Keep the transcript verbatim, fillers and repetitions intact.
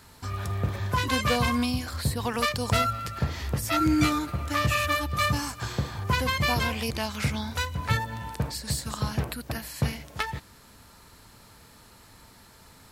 de dormir sur l'autoroute, ça n'empêchera pas de parler d'argent. Ce sera tout à fait